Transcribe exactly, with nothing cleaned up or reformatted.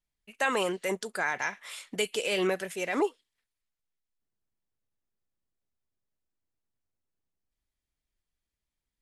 directamente en tu cara de que él me prefiere a mí.